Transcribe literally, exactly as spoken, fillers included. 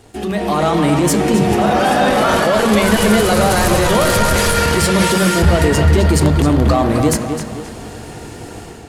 तुम्हें आराम नहीं दे सकती और मेहनत में लगा रहा है मेरे दोस्त। किस्मत तुम्हें मौका दे सकती है, किस्मत तुम्हें मुकाम नहीं दे सकती।